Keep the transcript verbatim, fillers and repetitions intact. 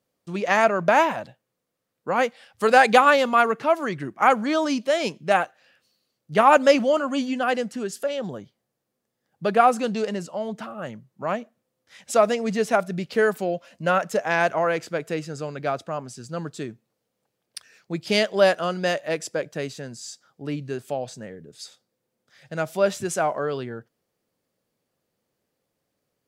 we add are bad, right? For that guy in my recovery group, I really think that God may want to reunite him to his family, but God's going to do it in his own time, right? So I think we just have to be careful not to add our expectations onto God's promises. Number two, we can't let unmet expectations lead to false narratives. And I fleshed this out earlier.